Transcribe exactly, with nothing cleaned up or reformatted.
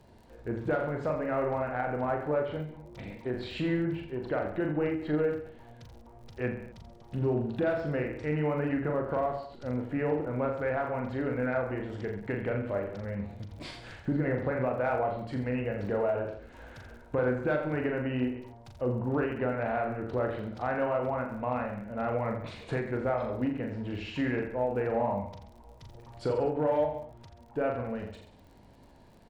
It's definitely something I would want to add to my collection. It's huge, it's got good weight to it. It will decimate anyone that you come across in the field unless they have one too, and then that'll be just a good, good gunfight. I mean, who's going to complain about that watching two miniguns go at it? But it's definitely going to be a great gun to have in your collection. I know I want it in mine, and I want to take this out on the weekends and just shoot it all day long. So overall, definitely